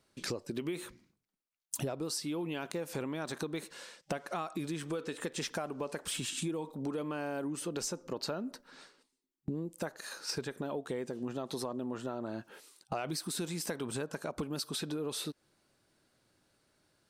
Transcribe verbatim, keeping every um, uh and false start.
Příklad, kdybych já byl C E O nějaké firmy a řekl bych, tak a i když bude teďka těžká doba, tak příští rok budeme růst o deset procent, hm, tak si řekne OK, tak možná to zvládne, možná ne. Ale já bych zkusil říct, tak dobře, tak a pojďme zkusit roz...